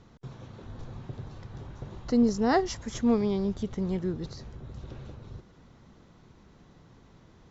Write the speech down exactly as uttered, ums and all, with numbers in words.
ты не знаешь почему меня никита не любит